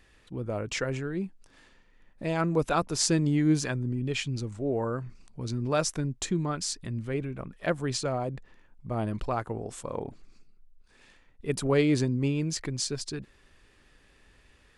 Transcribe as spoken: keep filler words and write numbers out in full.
without a treasury, and without the sinews and the munitions of war, was in less than two months invaded on every side by an implacable foe. Its ways and means consisted